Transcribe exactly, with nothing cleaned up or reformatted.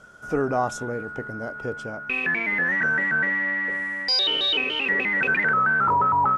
third oscillator picking that pitch up.